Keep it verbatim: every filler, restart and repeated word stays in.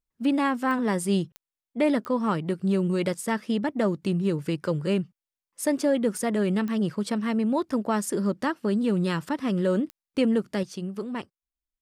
Vinavang là gì? Đây là câu hỏi được nhiều người đặt ra khi bắt đầu tìm hiểu về cổng game. Sân chơi được ra đời năm hai nghìn không trăm hai mươi mốt thông qua sự hợp tác với nhiều nhà phát hành lớn, tiềm lực tài chính vững mạnh.